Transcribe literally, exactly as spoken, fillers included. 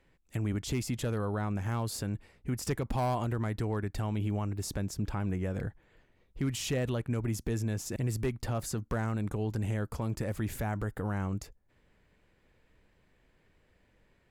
and we would chase each other around the house, and he would stick a paw under my door to tell me he wanted to spend some time together. He would shed like nobody's business, and his big tufts of brown and golden hair clung to every fabric around.